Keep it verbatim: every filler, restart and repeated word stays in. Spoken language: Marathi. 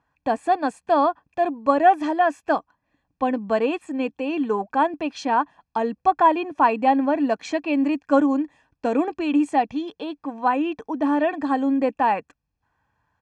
तसं नसतं तर बरं झालं असतं, पण बरेच नेते लोकांपेक्षा अल्पकालीन फायद्यांवर लक्ष केंद्रित करून तरुण पिढीसाठी एक वाईट उदाहरण घालून देतायत.